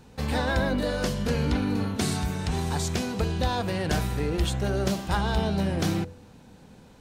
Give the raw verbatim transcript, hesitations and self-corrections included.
Kind of booze. I scuba dive and I fish the Pineland.